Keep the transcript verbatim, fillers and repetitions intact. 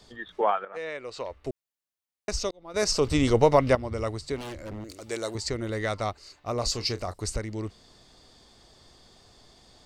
di squadra. Eh, lo so. Adesso come adesso ti dico, poi parliamo della questione, ehm, della questione legata alla società, questa rivoluzione.